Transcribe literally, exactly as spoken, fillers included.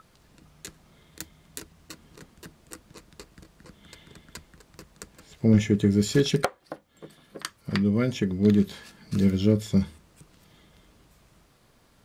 С помощью этих засечек одуванчик будет держаться